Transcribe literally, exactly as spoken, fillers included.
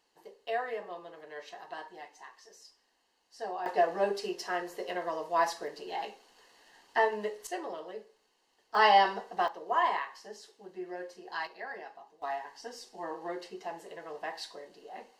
the area moment of inertia about the x-axis. So I've got rho t times the integral of y squared dA. And similarly, I am about the y-axis would be rho t I area about the y-axis, or rho t times the integral of x squared dA.